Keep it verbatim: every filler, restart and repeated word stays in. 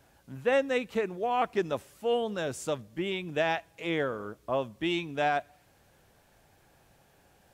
then they can walk in the fullness of being that heir, of being that